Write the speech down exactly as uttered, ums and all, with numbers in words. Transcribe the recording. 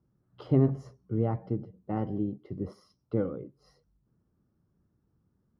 Kenneth reacted badly to the steroids.